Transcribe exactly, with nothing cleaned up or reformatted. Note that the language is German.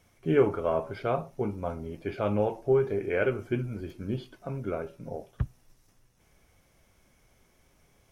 Geographischer und magnetischer Nordpol der Erde befinden sich nicht am gleichen Ort.